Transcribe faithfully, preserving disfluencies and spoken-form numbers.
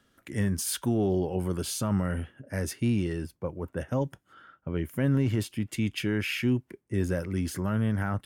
in school over the summer as he is, but with the help of a friendly history teacher, Shoop is at least learning how